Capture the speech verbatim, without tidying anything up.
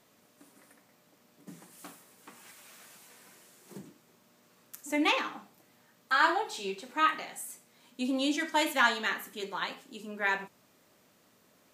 So now, I want you to practice. You can use your place value mats if you'd like. You can grab